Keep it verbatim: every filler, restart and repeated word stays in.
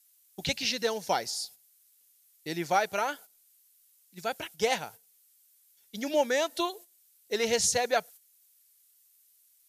o que que Gideão faz? Ele vai para ele vai para a guerra. Em um momento, ele recebe a